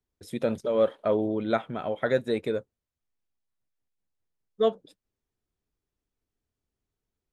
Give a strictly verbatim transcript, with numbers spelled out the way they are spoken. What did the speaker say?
سويت اند ساور او اللحمه او حاجات زي كده. بالظبط.